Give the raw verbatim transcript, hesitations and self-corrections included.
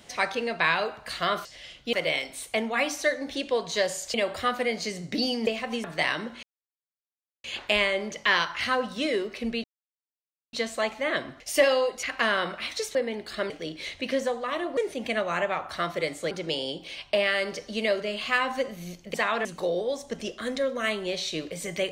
talking about confidence and why certain people just, you know, confidence just beam, they have these of them, and uh, how you can be just like them. So um, I've just women commonly, because a lot of women thinking a lot about confidence like to me, and you know, they have th- out of goals, but the underlying issue is that they